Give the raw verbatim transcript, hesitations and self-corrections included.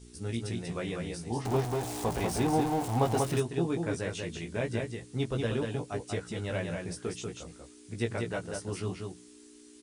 изнурительной военной службы по призыву в мотострелковой казачьей бригаде неподалеку от тех минеральных источников, где когда-то служил